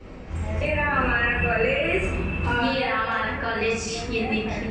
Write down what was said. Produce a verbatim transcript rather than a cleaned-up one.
ये रहा हमारा कॉलेज, ये हमारा कॉलेज, ये देखिए।